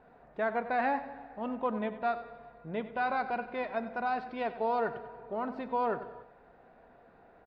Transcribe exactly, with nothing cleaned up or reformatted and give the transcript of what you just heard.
क्या करता है, उनको निपटा निपटारा करके अंतर्राष्ट्रीय कोर्ट, कौन सी कोर्ट,